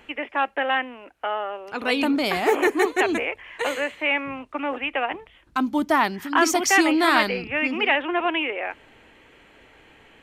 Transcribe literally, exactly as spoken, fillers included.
I t'estava pelant el... El raïm. També, eh? També. Els estem, com heu dit abans? Amputant, disseccionant. Jo dic, mira, és una bona idea.